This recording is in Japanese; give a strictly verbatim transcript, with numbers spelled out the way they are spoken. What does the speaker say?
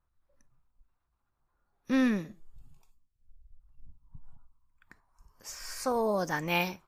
うん。そうだね。